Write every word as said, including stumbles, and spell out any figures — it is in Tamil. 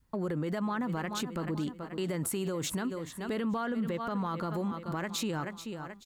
ஒரு மிதமான வறட்சி பகுதி. இதன் சீதோஷ்ணம் பெரும்பாலும் வெப்பமாகவும் வறட்சியாகவும்